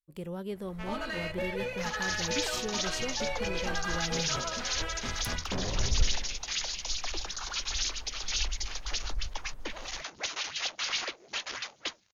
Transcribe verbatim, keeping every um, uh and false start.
Rwa githomo rwambĩrĩirie kũhaka ngari ciothe cia thukuru rangi wa yellow.